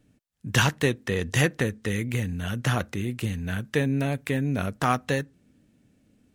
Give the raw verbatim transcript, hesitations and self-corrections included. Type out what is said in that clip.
Dhatete, dhetete, gena, dhati, gena, tena, kena, tatet.